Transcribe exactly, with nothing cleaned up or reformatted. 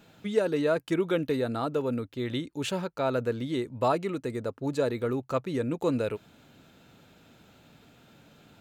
ಉಯ್ಯಾಲೆಯ ಕಿರುಗಂಟೆಯ ನಾದವನ್ನು ಕೇಳಿ ಉಷಃಕಾಲದಲ್ಲಿಯೇ ಬಾಗಿಲು ತೆಗೆದ ಪೂಜಾರಿಗಳು ಕಪಿಯನ್ನು ಕೊಂದರು.